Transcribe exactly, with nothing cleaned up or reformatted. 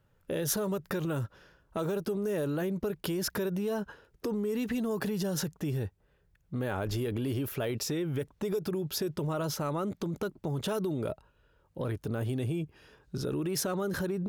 ऐसा मत करना। अगर तुमने एयरलाइन पर केस कर दिया तो मेरी भी नौकरी जा सकती है। मैं आज ही अगली ही फ़्लाइट से व्यक्तिगत रूप से तुम्हारा सामान तुम तक पहुंचा दूंगा। और इतना ही नहीं, ज़रूरी सामान खरीदने